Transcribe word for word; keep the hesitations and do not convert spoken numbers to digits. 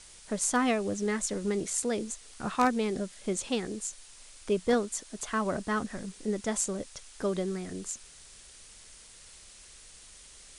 Her sire was master of many slaves, a hard man of his hands. They built a tower about her in the desolate golden lands.